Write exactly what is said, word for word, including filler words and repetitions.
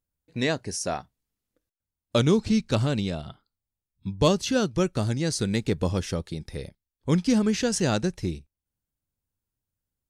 नया किस्सा। अनोखी कहानियां। बादशाह अकबर कहानियां सुनने के बहुत शौकीन थे। उनकी हमेशा से आदत थी